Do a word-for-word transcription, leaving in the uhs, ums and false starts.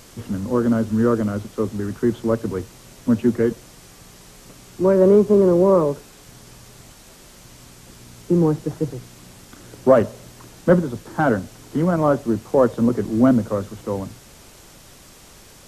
And organize and reorganize it so it can be retrieved selectively. Weren't you, Kate? More than anything in the world. Be more specific. Right. Maybe there's a pattern. Can you analyze the reports and look at when the cars were stolen?